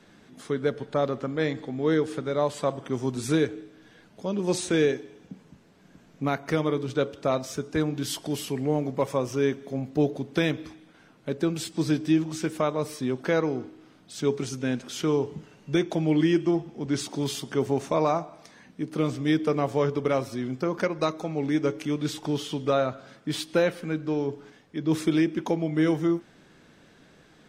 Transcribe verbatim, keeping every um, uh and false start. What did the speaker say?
foi deputada também, como eu, federal, sabe o que eu vou dizer. Quando você, na Câmara dos Deputados, você tem um discurso longo para fazer com pouco tempo, aí tem um dispositivo que você fala assim, eu quero, senhor presidente, que o senhor dê como lido o discurso que eu vou falar e transmita na Voz do Brasil. Então, eu quero dar como lido aqui o discurso da Stephanie do, e do Felipe como meu, viu?